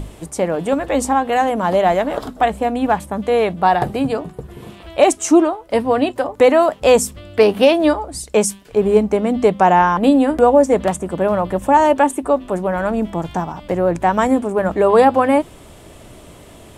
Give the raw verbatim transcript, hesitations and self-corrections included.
Yo me pensaba que era de madera, ya me parecía a mí bastante baratillo. Es chulo, es bonito, pero es pequeño, es evidentemente para niños. Luego es de plástico, pero bueno, que fuera de plástico, pues bueno, no me importaba. Pero el tamaño, pues bueno, lo voy a poner.